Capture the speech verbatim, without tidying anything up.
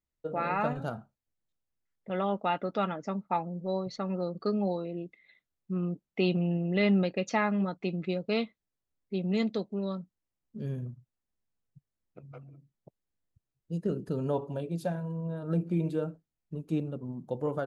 Tôi thấy Quá, căng thẳng. tớ lo quá, tớ toàn ở trong phòng thôi, xong rồi cứ ngồi ừm, tìm lên mấy cái trang mà tìm việc ấy, tìm liên tục luôn. Ừ. Thế thử thử nộp mấy cái trang LinkedIn chưa? LinkedIn là có profile